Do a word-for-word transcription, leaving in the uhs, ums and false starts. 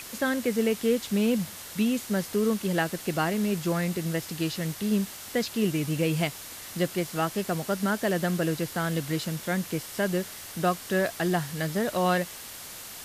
पाकिस्तान के ज़िले केच में बीस मजदूरों की हलाकत के बारे में जॉइंट इन्वेस्टिगेशन टीम तश्कील दे दी गई है, जबकि इस वाक़े का मुकदमा कल अदम बलूचिस्तान लिबरेशन फ्रंट के सदर डॉक्टर अल्लाह नज़र और